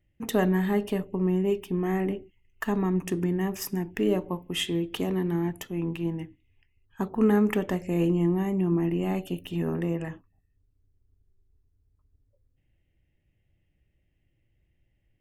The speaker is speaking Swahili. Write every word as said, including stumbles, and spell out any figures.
Mtu ana haki ya kumiliki mali kama mtu binafsi na pia kwa kushirikiana na watu wengine. Hakuna mtu atakayenyang'anywa mali yake kiholela.